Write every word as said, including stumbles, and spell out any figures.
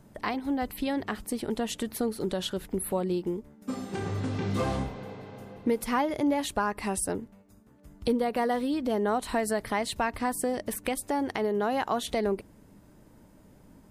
hundertvierundachtzig Unterstützungsunterschriften vorlegen. Metall in der Sparkasse. In der Galerie der Nordhäuser Kreissparkasse ist gestern eine neue Ausstellung